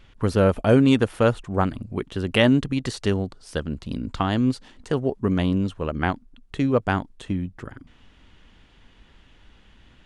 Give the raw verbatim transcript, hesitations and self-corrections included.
Preserve only the first running, which is again to be distilled seventeen times, till what remains will amount to about two drachms.